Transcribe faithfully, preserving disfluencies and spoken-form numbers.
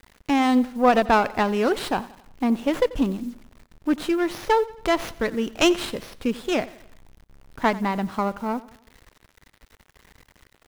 And what about Alyosha and his opinion, which you were so desperately anxious to hear?" cried Madame Hohlakov.